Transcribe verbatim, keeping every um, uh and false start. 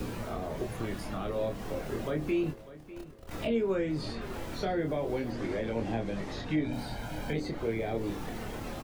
Uh, hopefully it's not off, but it might be. Might be. Anyways, sorry about Wednesday. I don't have an excuse. Basically, I was